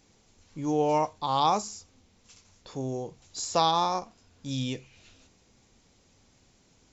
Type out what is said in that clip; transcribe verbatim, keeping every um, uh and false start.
your ass to 撒野